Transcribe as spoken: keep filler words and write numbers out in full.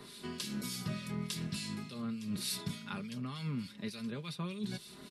Doncs el meu nom és Andreu Bassols